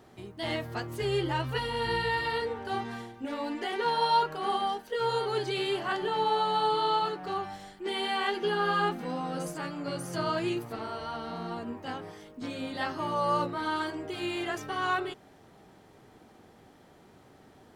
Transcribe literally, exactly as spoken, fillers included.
Ne fazzila vento, non de loco, frugi al loco, ne al glavo sango soi fanta, gila homan tiras fami.